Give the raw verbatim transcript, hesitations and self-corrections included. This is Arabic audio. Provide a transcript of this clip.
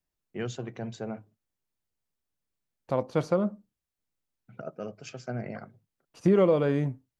يوصل لكام سنة؟ تلتاشر سنة. لا تلتاشر سنة ايه يا عم؟ كتير ولا قليلين؟